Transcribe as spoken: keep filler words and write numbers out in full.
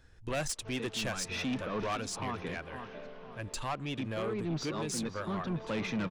Blessed be the chestnut that brought us here together, and taught me to know the goodness of her heart.